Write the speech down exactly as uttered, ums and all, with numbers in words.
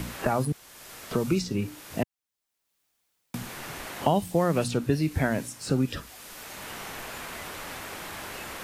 thousands for obesity, and all four of us are busy parents, so we t